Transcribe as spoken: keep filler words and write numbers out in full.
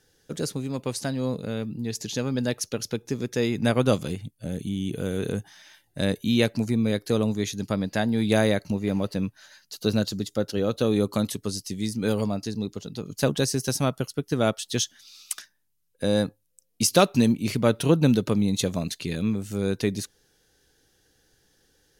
Cały czas mówimy o powstaniu styczniowym jednak z perspektywy tej narodowej i, i jak mówimy, jak teolog mówi o świętym pamiętaniu, ja jak mówiłem o tym, co to znaczy być patriotą i o końcu pozytywizmu, romantyzmu, i to cały czas jest ta sama perspektywa, a przecież istotnym i chyba trudnym do pominięcia wątkiem w tej dyskusji